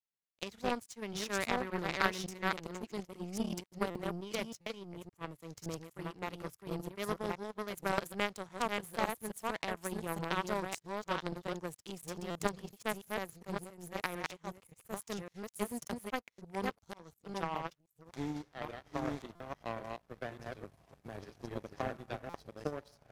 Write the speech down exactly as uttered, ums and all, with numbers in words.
It plans to ensure everyone in Ireland can get the treatment they need when they need it. It's promising to make free medical screenings available, as well as mental health assessments for every young adult. Dublin Douglas East Duncan says concerns the Irish healthcare system isn't a quick one policy job. We, as a party, are preventive measures. We are the party that supports